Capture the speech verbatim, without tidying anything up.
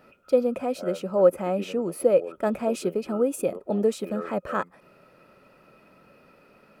战争开始的时候，我才十五岁，刚开始非常危险，我们都十分害怕。